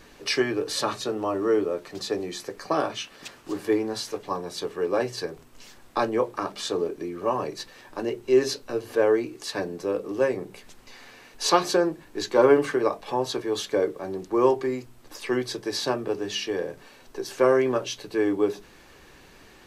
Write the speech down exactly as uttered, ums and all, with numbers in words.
True that Saturn, my ruler, continues to clash with Venus, the planet of relating. And you're absolutely right. And it is a very tender link. Saturn is going through that part of your scope and will be through to December this year. That's very much to do with